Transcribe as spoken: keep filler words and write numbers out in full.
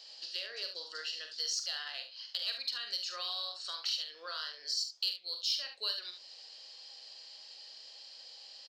variable version of this guy, and every time the draw function runs, it will check whether